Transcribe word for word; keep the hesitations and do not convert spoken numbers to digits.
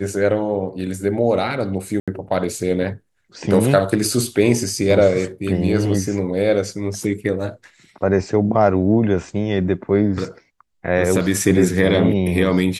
Eles eram, eles demoraram no filme pra aparecer, né? Então ficava Sim, aquele suspense se um era E T mesmo, se suspense. não era, se não sei o que lá. Pareceu barulho, assim, aí depois Pra, pra é, saber os se eles era, desenhos. realmente